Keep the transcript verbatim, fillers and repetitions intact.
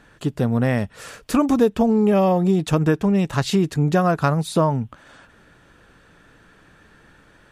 있기 때문에 트럼프 대통령이 전 대통령이 다시 등장할 가능성